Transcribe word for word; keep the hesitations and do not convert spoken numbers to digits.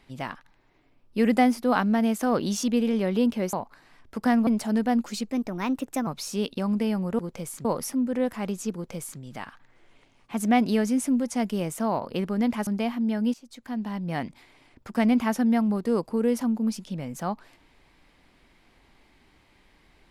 입니다. 요르단 수도 암만에서 이십일 일 열린 결승 북한군 전후반 구십 분 동안 득점 없이 영 대 영으로 못했으며 승부를 가리지 못했습니다. 하지만 이어진 승부차기에서 일본은 다섯 대 한 명이 실축한 반면 북한은 다섯 명 모두 골을 성공시키면서